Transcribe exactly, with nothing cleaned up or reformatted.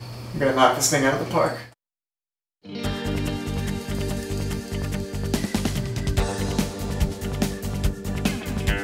I'm gonna knock this thing out of the park.